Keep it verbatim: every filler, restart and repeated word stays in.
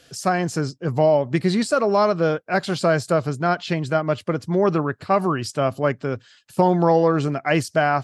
science has evolved, because you said a lot of the exercise stuff has not changed that much, but it's more the recovery stuff, like the foam rollers and the ice bath.